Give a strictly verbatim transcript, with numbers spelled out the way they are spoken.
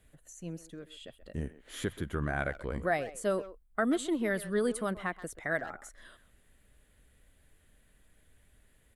seems to have shifted. It shifted dramatically. Right. So our mission here is really to unpack this paradox.